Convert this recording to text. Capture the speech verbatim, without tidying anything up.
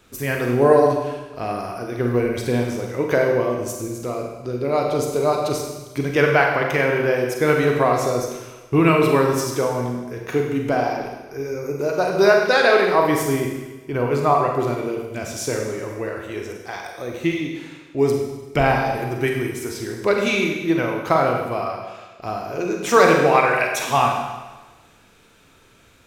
It's the end of the world. Uh, I think everybody understands, like, okay, well, this is not, they're not just, they're not just going to get it back by Canada Day. It's going to be a process. Who knows where this is going? It could be bad. Uh, that, that, that, that outing, obviously, you know, is not representative necessarily of where he is at. Like, he was bad in the big leagues this year, but he, you know, kind of uh, uh, treaded water at times.